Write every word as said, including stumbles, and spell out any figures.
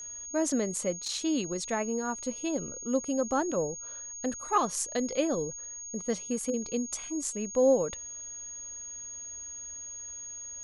Rosamond said she was dragging after him, looking a bundle, and cross and ill, and that he seemed intensely bored.